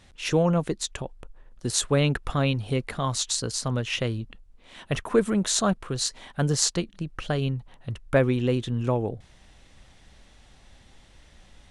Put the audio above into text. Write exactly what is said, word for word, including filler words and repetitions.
Shorn of its top, the swaying pine here casts a summer shade, and quivering cypress and the stately plane and berry-laden laurel.